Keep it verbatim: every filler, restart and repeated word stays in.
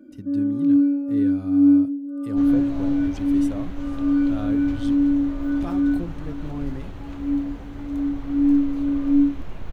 C'était deux mille et, euh, et en fait ouais, j'ai fait ça. Euh, j'ai pas complètement aimé.